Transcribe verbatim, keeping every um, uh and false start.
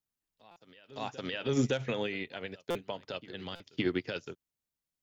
Awesome. Yeah, this is definitely, I mean, it's been bumped up in my queue because of